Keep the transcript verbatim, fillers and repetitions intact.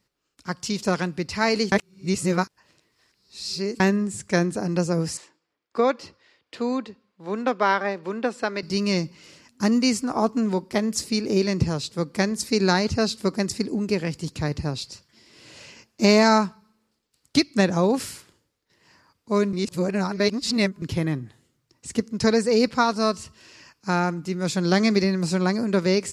aktiv daran beteiligt. Diese Wahl sieht ganz, ganz anders aus. Gott tut wunderbare, wundersame Dinge an diesen Orten, wo ganz viel Elend herrscht, wo ganz viel Leid herrscht, wo ganz viel Ungerechtigkeit herrscht. Er gibt nicht auf und ich wollte noch Menschen kennen. Es gibt ein tolles Ehepaar dort, ähm, die wir schon lange, mit denen wir schon lange unterwegs